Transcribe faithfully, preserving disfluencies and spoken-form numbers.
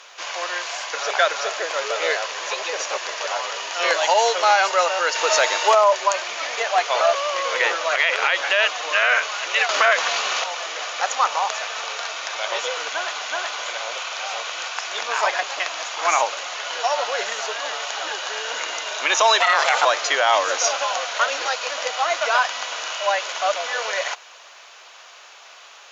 Quarters. So God, I'm so paranoid about that. You can get stuff in my Here, like, hold my umbrella for a split second. Well, like, you can get, like, oh. up. Okay, like, okay, I did. Uh, I need it back. That's my boss, actually. Can I hold it? No, no. Can I hold it? He was like, I can't miss this. I want to hold it. Probably. He was like, oh. I mean, it's only been for like two hours. I mean, like, if, if I got, like, up here when it